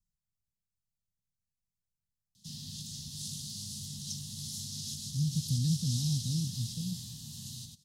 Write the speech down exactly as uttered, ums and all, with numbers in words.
وانت اتكلمت معاها طيب قلت لك؟